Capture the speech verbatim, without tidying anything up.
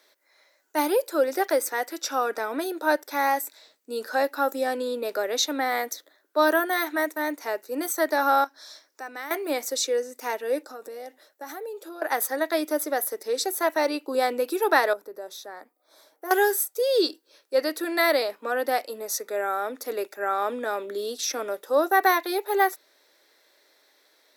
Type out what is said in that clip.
برای تولید قسمت چهاردهم این پادکست، نیکا کاویانی نگارش متن، باران احمدوند تدوین صداها و من مهسا شیرازی طراحی کاور و همینطور اصل قیتاسی و ستایش سفری گویندگی رو بر عهده داشتن. و راستی یادتون نره ما رو در اینستاگرام، تلگرام، ناملیک، شنوتو و بقیه پلتفرم